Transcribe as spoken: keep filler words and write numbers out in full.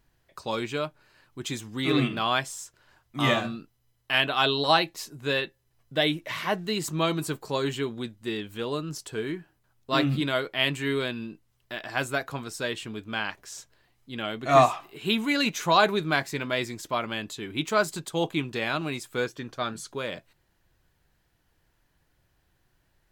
closure, which is really mm. nice. Yeah. Um, and I liked that they had these moments of closure with the villains too. Like, mm. you know, Andrew and uh, has that conversation with Max, you know, because oh. he really tried with Max in Amazing Spider-Man two. He tries to talk him down when he's first in Times Square.